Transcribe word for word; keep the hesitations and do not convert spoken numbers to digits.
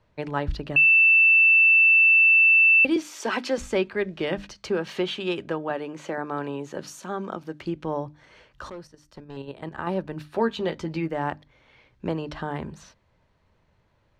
life together. It is such a sacred gift to officiate the wedding ceremonies of some of the people closest to me, and I have been fortunate to do that many times.